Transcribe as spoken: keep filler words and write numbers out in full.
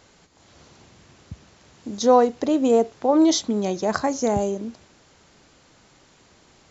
джой привет помнишь меня я хозяин